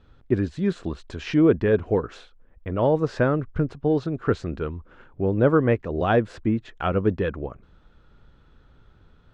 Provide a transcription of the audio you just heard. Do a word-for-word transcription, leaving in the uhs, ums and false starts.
It is useless to shoe a dead horse, and all the sound principles in Christendom will never make a live speech out of a dead one.